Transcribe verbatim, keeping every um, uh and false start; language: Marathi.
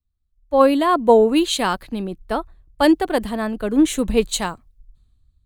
पोयला बोवीशाखनिमित्त पंतप्रधानांकडून शुभेच्छा